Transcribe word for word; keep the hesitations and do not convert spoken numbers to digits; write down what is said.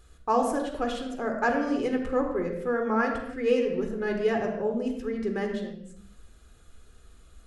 All such questions are utterly inappropriate for a mind created with an idea of only three dimensions.